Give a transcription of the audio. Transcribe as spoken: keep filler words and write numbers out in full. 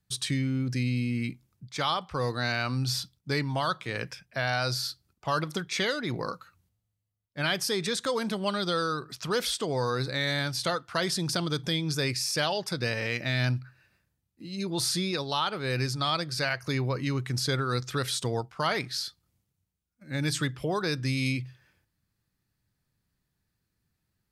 to the job programs they market as part of their charity work. And I'd say just go into one of their thrift stores and start pricing some of the things they sell today. And you will see a lot of it is not exactly what you would consider a thrift store price. And it's reported the